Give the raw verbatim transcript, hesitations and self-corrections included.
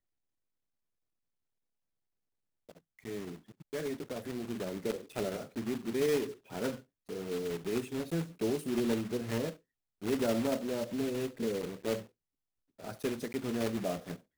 Okay, यार ये तो काफी मुझे जानकर अच्छा लगा, क्योंकि पूरे भारत अ, देश में सिर्फ दो सूर्य मंदिर हैं। ये जानना अपने आप में एक अ, मतलब आश्चर्यचकित होने वाली बात है।